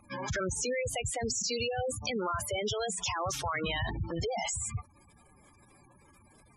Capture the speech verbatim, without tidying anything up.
From SiriusXM Studios in Los Angeles, California, this